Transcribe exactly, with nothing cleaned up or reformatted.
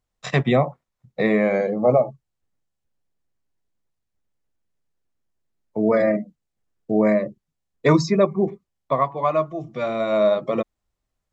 très bien. Et euh, voilà. Ouais, ouais. Et aussi la bouffe. Par rapport à la bouffe, bah, bah,